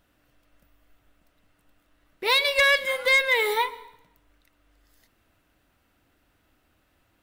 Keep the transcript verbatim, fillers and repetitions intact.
Beni gördün değil mi?